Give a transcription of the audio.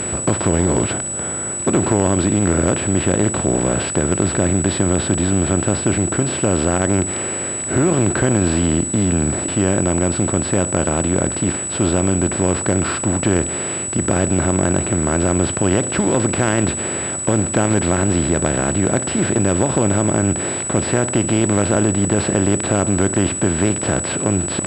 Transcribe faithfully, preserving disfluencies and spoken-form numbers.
Oh, going gut. Und im Chor haben Sie ihn gehört, Michael Krovers. Der wird uns gleich ein bisschen was zu diesem fantastischen Künstler sagen. Hören können Sie ihn hier in einem ganzen Konzert bei Radioaktiv zusammen mit Wolfgang Stute. Die beiden haben ein gemeinsames Projekt, Two of a Kind. Und damit waren sie hier bei Radioaktiv in der Woche und haben ein Konzert gegeben, was alle, die das erlebt haben, wirklich bewegt hat. Und